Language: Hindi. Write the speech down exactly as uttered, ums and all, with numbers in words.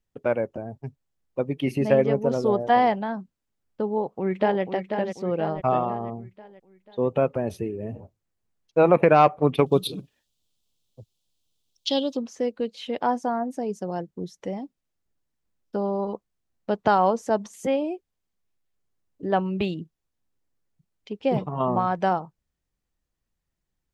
पता रहता है। कभी किसी नहीं, साइड में जब वो चला सोता जाएगा। है ना तो वो उल्टा लटक कर सो रहा होता है। हाँ, सोता तो ऐसे ही है। चलो फिर आप पूछो कुछ। चलो तुमसे कुछ आसान सा ही सवाल पूछते हैं। तो बताओ, सबसे लंबी, ठीक है, हाँ। मादा